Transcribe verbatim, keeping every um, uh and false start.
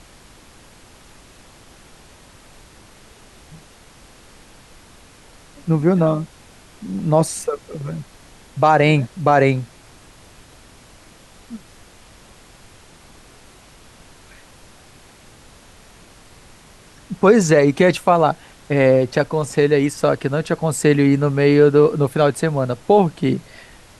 Não viu, não. Nossa, velho. Bahrein, Bahrein. Pois é, e quer te falar, é, te aconselho aí, só que não te aconselho ir no meio do, no final de semana. Por quê?